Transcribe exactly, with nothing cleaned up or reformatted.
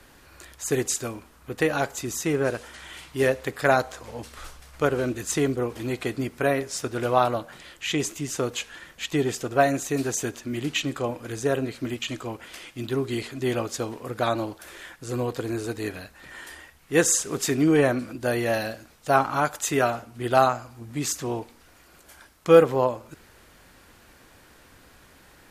sredstev. V tej akciji Sever je takrat ob prvem decembru in nekaj dni prej sodelovalo šest tisoč štiristo dvainsedemdeset miličnikov, rezervnih miličnikov in drugih delavcev organov za notranje zadeve. Jaz ocenjujem, da je ta akcija bila v bistvu prvo